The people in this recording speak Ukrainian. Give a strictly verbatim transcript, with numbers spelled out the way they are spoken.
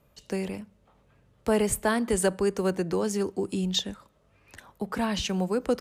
чотири. Перестаньте запитувати дозвіл у інших. У кращому випадку